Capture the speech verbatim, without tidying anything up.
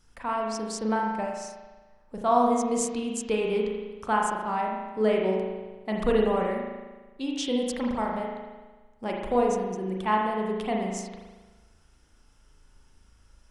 Caius of Simancas, with all his misdeeds dated, classified, labeled, and put in order, each in its compartment, like poisons in the cabinet of a chemist.